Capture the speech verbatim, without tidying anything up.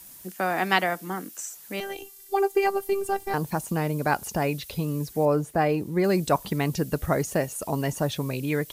for a matter of months, really. One of the other things I found fascinating about Stage Kings was they really documented the process on their social media